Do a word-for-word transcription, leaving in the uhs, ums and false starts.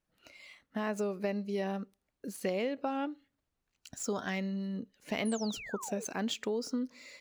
Na, also wenn wir selber so einen Veränderungsprozess anstoßen,